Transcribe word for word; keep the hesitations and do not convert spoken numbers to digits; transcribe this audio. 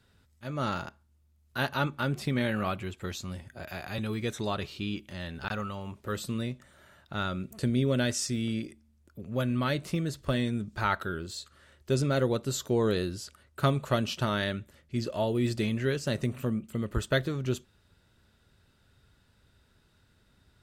I'm uh I, I'm I'm Team Aaron Rodgers personally. I, I know he gets a lot of heat, and I don't know him personally. Um, to me, when I see when my team is playing the Packers, doesn't matter what the score is. Come crunch time, he's always dangerous. And I think from from a perspective of just